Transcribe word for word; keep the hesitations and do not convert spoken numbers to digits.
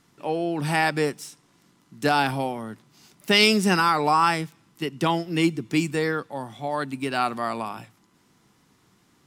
Old habits die hard. Things in our life that don't need to be there are hard to get out of our life.